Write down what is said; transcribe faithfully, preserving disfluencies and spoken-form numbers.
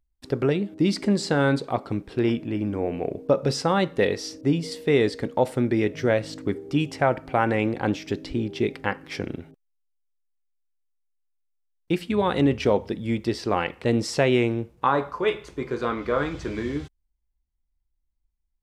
These concerns are completely normal, but beside this, these fears can often be addressed with detailed planning and strategic action. If you are in a job that you dislike, then saying, "I quit because I'm going to move,"